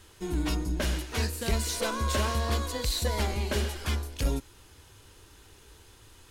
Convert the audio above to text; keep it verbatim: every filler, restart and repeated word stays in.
Guess I'm trying to say